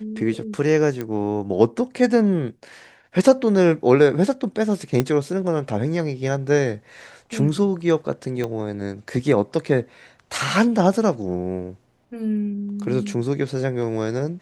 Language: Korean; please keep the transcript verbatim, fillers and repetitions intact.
비교적 음, 프리해가지고 뭐 어떻게든 회사 돈을 원래 회사 돈 뺏어서 개인적으로 쓰는 거는 다 횡령이긴 한데 음, 중소기업 같은 경우에는 그게 어떻게 다 한다 하더라고. 그래서 음, 중소기업 사장 경우에는